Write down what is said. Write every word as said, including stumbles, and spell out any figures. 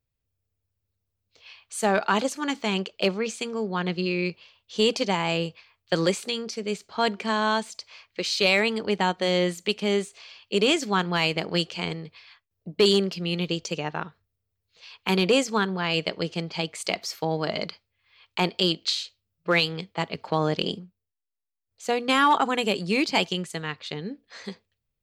So I just want to thank every single one of you here today for listening to this podcast, for sharing it with others, because it is one way that we can be in community together. And it is one way that we can take steps forward and each bring that equality. So now I want to get you taking some action